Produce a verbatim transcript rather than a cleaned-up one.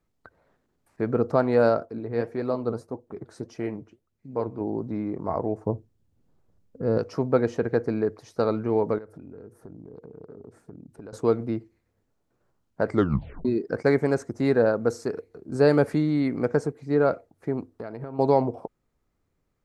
في بريطانيا اللي هي في لندن ستوك اكسشينج، برضو دي معروفة. آه، تشوف بقى الشركات اللي بتشتغل جوه بقى في ال في ال في, ال في الأسواق دي، هتلاقي هتلاقي في ناس كتيرة، بس زي ما في مكاسب كتيرة في، يعني هي الموضوع